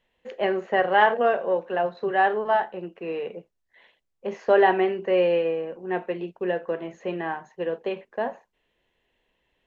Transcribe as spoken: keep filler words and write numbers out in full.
encerrarlo o clausurarla en que es solamente una película con escenas grotescas.